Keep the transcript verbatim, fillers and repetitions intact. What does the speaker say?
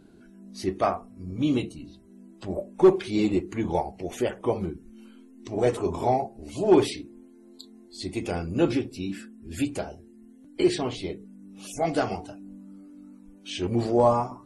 C'est pas mimétisme. Pour copier les plus grands, pour faire comme eux, pour être grand, vous aussi. C'était un objectif vital, essentiel, fondamental. Se mouvoir